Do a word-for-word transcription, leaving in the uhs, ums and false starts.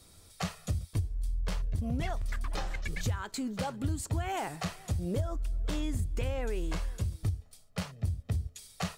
Milk, jar to the blue square. Milk is dairy.